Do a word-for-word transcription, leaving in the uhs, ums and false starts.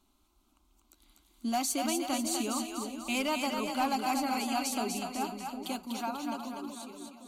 La seva intenció era derrocar la casa reial saudita, que acusaven de corrupció.